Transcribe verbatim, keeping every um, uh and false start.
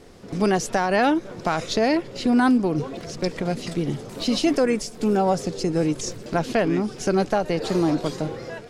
Bună seara, pace și un an bun. Sper că va fi bine. Și ce doriți dumneavoastră, ce doriți? La fel, nu? Sănătatea e cel mai important.